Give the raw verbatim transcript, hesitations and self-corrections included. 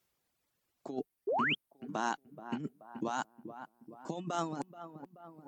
こ、ん、ば、ん、わ、こんばんは。